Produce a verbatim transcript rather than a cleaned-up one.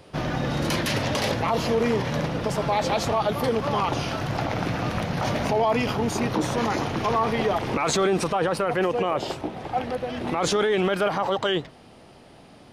العاشورين تسعة عشر عشرة ألفين واثنعش. صواريخ روسية الصنع طلابية. معرشورين تسعة عشر عشرة ألفين واثنعش. المدنيين معرشورين مجزرة حقيقي.